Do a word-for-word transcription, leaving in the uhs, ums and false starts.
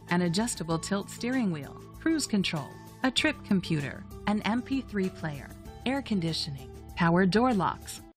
an adjustable tilt steering wheel, cruise control, a trip computer, an M P three player, air conditioning, power door locks,